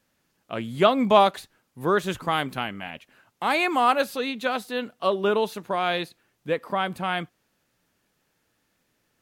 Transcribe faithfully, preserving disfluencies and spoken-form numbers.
A Young Bucks versus Crime Time match. I am honestly, Justin, a little surprised that Crime Time